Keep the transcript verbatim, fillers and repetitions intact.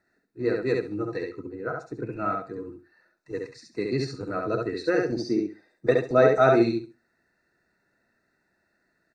weer, weer noteikumi ir apstiprināti un tie tiek izsludināti Latvijas vēstnesī, bet lai arī